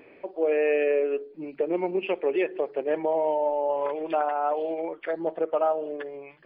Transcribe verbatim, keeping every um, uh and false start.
Pues tenemos muchos proyectos, tenemos una un, hemos preparado un,